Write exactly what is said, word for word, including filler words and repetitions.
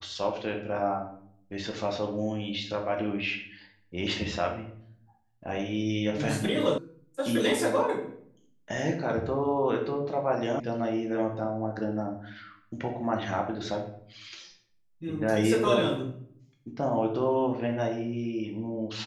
software para ver se eu faço alguns trabalhos extras, sabe? Aí a Um ferramenta. freela? Tá de freelance Isso. agora? É, cara, eu tô, eu tô trabalhando, tentando aí levantar uma grana um pouco mais rápido, sabe? E Hum, o que que daí você eu tá tô. olhando? Então, eu tô vendo aí um